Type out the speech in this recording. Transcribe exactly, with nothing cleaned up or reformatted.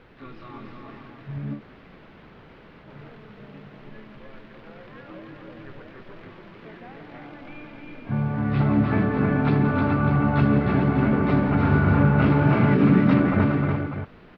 goes on.